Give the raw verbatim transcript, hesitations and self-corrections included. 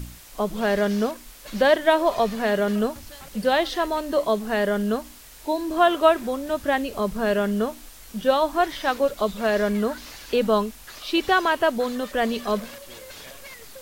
অভয়ারণ্য, দর্রাহ অভয়ারণ্য, জয়সামন্দ অভয়ারণ্য, কুম্ভলগড় বন্যপ্রাণী অভয়ারণ্য, জওহর সাগর অভয়ারণ্য এবং সীতা মাতা বন্যপ্রাণী অভয়ারণ্য।